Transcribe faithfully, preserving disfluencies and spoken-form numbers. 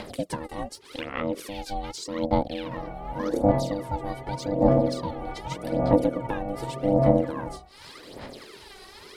Retardant. Ja, veertien wedstrijden. Ja, maar goed, zo voor wat met zo'n wedstrijd gespeeld. Had ik een paar niet gespeeld inderdaad.